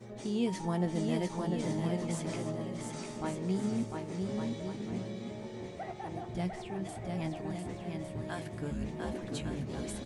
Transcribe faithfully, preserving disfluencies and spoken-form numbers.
He is one of the medical medicines by me, by me, by me, and the dexterous, dexterous handling of good opportunities.